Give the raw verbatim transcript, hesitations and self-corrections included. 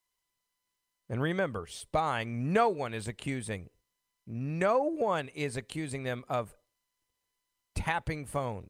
And remember, spying, no one is accusing. No one is accusing them of tapping phones.